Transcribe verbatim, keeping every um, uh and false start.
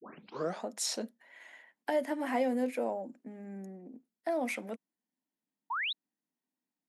不是好吃。而且他们还有那种，嗯，那种什么